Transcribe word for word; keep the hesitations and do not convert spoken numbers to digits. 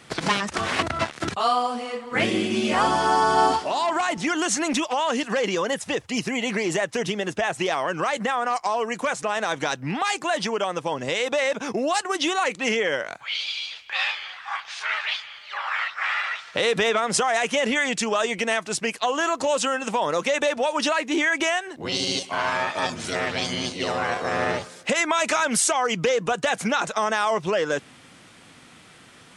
All Hit Radio. All right, you're listening to All Hit Radio, and it's fifty-three degrees at thirteen minutes past the hour. And right now on our All Request line, I've got Mike Ledgerwood on the phone. Hey, babe, what would you like to hear? We've been observing your Earth. Hey, babe, I'm sorry, I can't hear you too well. You're going to have to speak a little closer into the phone. Okay, babe, what would you like to hear again? We are observing your Earth. Hey, Mike, I'm sorry, babe, but that's not on our playlist.